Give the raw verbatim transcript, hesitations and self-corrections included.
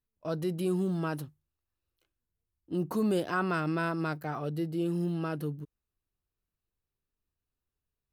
ọdịdị ihu mmadụ. Nkume a ma ama maka ọdịdị ihu mmadụ bụ